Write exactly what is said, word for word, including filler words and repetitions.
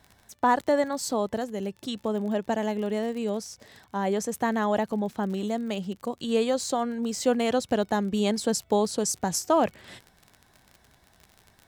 parte de nosotras, del equipo de Mujer para la Gloria de Dios. Uh, ellos están ahora como familia en México y ellos son misioneros, pero también su esposo es pastor.